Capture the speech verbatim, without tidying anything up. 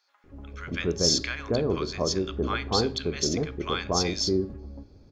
and prevents scale deposits in the pipes of domestic appliances,